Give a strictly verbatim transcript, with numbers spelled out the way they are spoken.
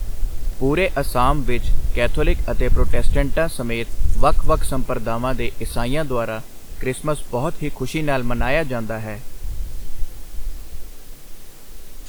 ਪੂਰੇ ਅਸਾਮ ਵਿੱਚ ਕੈਥੋਲਿਕ ਅਤੇ ਪ੍ਰੋਟੈਸਟੈਂਟਾਂ ਸਮੇਤ ਵੱਖ-ਵੱਖ ਸੰਪਰਦਾਵਾਂ ਦੇ ਈਸਾਈਆਂ ਦੁਆਰਾ ਕ੍ਰਿਸਮਸ ਬਹੁਤ ਹੀ ਖੁਸ਼ੀ ਨਾਲ ਮਨਾਇਆ ਜਾਂਦਾ ਹੈ।